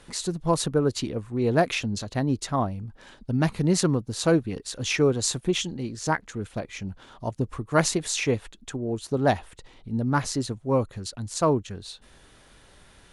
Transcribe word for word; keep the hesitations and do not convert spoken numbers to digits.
Thanks to the possibility of re-elections at any time, the mechanism of the Soviets assured a sufficiently exact reflection of the progressive shift towards the left in the masses of workers and soldiers.